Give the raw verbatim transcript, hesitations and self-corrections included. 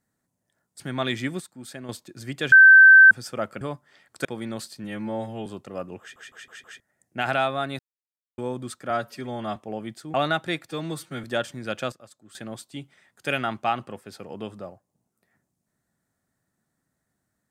Sme mali živú skúsenosť z vyťaženia profesora Krho, ktorý povinnosť nemohol zotrvať dlhšie. Nahrávanie dôvodu skrátilo na polovicu, ale napriek tomu sme vďační za čas a skúsenosti, ktoré nám pán profesor odovzdal.